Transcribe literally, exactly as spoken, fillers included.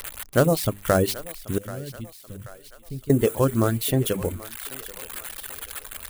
Not all surprised, the lad did so, thinking the old man changeable.